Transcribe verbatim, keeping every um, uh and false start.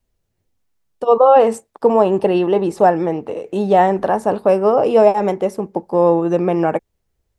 Todo es como increíble visualmente y ya entras al juego y obviamente es un poco de menor.